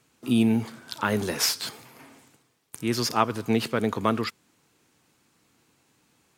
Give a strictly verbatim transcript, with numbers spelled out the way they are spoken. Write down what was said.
ihn einlässt. Jesus arbeitet nicht bei den Kommandos